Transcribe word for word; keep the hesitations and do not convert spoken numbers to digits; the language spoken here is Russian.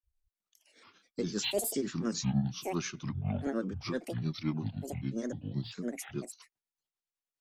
Эти статьи финансируются за счет регулярного бюджета и не требуют выделения дополнительных средств.